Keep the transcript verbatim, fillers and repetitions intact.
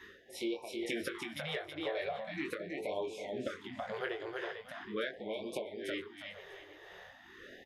似係召集召集啲人過嚟啦，跟住就就講對點辦，佢哋咁佢哋每一個咁就係。